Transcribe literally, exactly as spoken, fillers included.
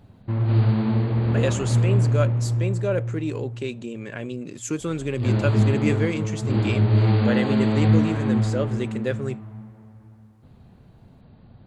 But yeah, so Spain's got Spain's got a pretty okay game. I mean, Switzerland's going to be a tough. It's going to be a very interesting game. But I mean, if they believe in themselves, they can definitely